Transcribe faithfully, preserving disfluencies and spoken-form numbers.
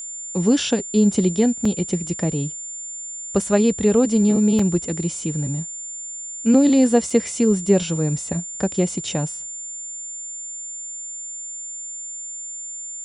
Выше и интеллигентнее этих дикарей. По своей природе не умеем быть агрессивными. Ну или изо всех сил сдерживаемся, как я сейчас.